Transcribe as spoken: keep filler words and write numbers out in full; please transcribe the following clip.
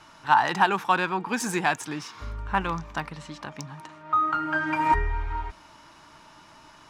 Ralt, hallo Frau Devon, grüße Sie herzlich. Hallo, danke, dass ich da bin heute.